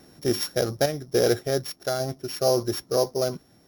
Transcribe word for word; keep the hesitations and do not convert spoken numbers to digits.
Is her bank their heads trying to solve this problem?